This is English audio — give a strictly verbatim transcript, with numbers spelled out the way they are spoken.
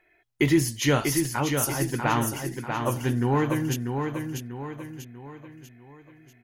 It is just it is outside just the boundaries of the northern, of the northern, northern, northern, northern, northern.